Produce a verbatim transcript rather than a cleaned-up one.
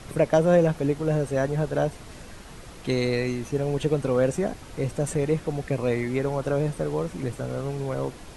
fracasos de las películas de hace años atrás que hicieron mucha controversia, estas series como que revivieron otra vez Star Wars y le están dando un nuevo